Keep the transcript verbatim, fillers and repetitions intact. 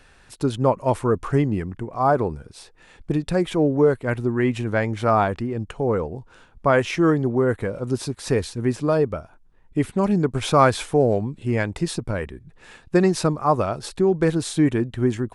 This does not offer a premium to idleness, but it takes all work out of the region of anxiety and toil by assuring the worker of the success of his labour. If not in the precise form he anticipated, then in some other still better suited to his requirements.